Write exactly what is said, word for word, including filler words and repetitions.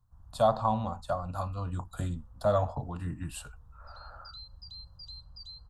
加汤嘛，加完汤之后就可以再当火锅继续吃。